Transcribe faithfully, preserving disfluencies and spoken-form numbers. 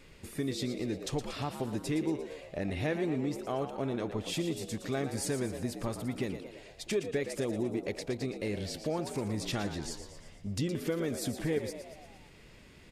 finishing in the top half of the table and having missed out on an opportunity to climb to seventh this past weekend. Stuart Baxter will be expecting a response from his charges. Dean Furman's superb